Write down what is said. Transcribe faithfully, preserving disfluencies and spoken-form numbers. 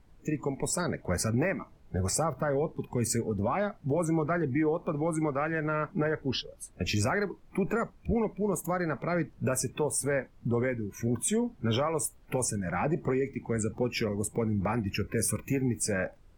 tri kompostane koje sad nema, nego sav taj otpad koji se odvaja, vozimo dalje, bio otpad, vozimo dalje na, na Jakuševac. Znači Zagreb, tu treba puno, puno stvari napraviti da se to sve dovede u funkciju. Nažalost, to se ne radi. Projekti koje je započeo gospodin Bandić od te sortirnice